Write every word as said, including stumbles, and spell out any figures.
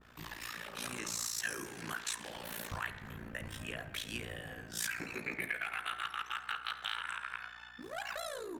He is so much more frightening than he appears. Woohoo!